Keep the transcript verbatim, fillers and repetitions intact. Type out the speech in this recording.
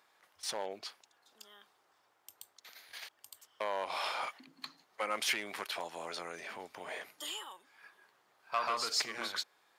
sound. Yeah. Oh, but I'm streaming for twelve hours already. Oh boy. Damn. How, How does it look?